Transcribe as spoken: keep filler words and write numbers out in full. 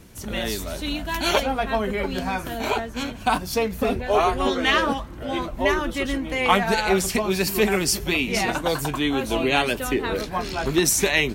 Hey, like so you guys like, like over here you have the same thing. Well, well now, well, now didn't they? Uh, I, it was it was a figure of speech. Yeah. It's not to do with the reality of it. I'm just saying.